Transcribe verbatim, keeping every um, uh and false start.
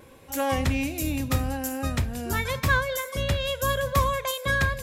கனிவ